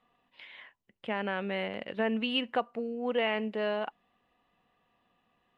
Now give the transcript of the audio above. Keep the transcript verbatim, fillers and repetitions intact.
क्या नाम है, रणवीर कपूर एंड